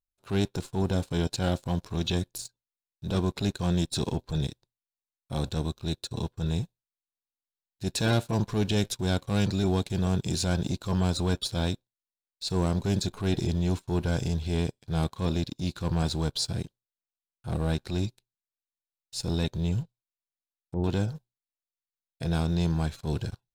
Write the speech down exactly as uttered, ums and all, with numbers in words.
create the folder for your Terraform project. Double click on it to open it. I'll double click to open it. The Terraform project we are currently working on is an e-commerce website. So I'm going to create a new folder in here and I'll call it e-commerce website. I'll right click, select new folder, and I'll name my folder.